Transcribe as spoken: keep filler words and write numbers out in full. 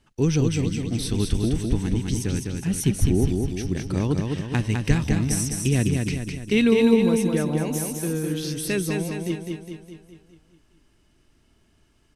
Aujourd'hui, on se retrouve pour un épisode assez court, je vous l'accorde, avec Garance et Anouk. Hello, Hello, moi c'est Garance, euh, j'ai seize ans.